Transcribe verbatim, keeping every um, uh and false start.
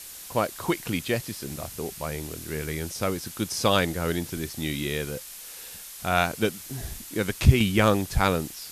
quite quickly jettisoned, I thought, by England, really. And so it's a good sign going into this new year that uh, that you know, the key young talents